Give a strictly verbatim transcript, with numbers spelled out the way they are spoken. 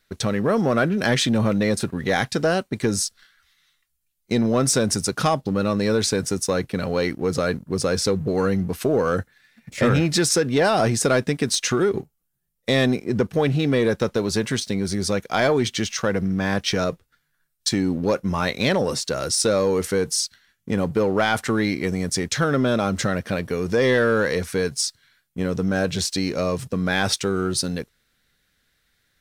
with Tony Romo, and I didn't actually know how Nance would react to that, because in one sense it's a compliment, on the other sense it's like, you know, wait, was I was I so boring before? Sure. And he just said, yeah, he said, I think it's true. And the point he made, I thought that was interesting, is he was like, I always just try to match up to what my analyst does. So if it's, you know, Bill Raftery in the N C double A tournament, I'm trying to kind of go there. If it's, you know, the majesty of the Masters and Nick